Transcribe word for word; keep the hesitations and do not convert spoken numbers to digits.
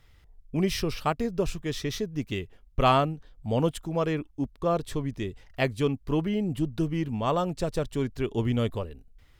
উনিশশো ষাটের দশকের শেষের দিকে প্রাণ, মনোজ কুমারের উপকার ছবিতে একজন প্রবীণ যুদ্ধবীর মালাং চাচার চরিত্রে অভিনয় করেন।